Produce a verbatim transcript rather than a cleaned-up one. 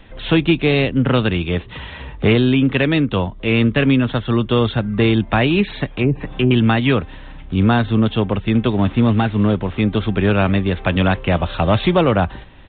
Soy Quique Rodríguez. El incremento en términos absolutos del país es el mayor y más de un ocho por ciento, como decimos, más de un nueve por ciento superior a la media española, que ha bajado. Así valora